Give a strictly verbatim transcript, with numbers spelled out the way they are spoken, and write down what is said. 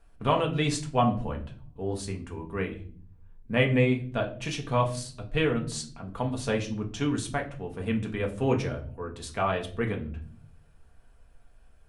But on at least one point, all seemed to agree, namely that Chichikov's appearance and conversation were too respectable for him to be a forger or a disguised brigand.